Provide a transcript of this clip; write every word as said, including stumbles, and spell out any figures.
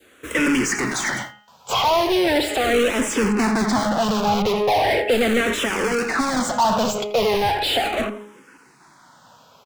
in the music industry. Tell me your story as you've never told anyone before, in a nutshell. Rico's August in a nutshell.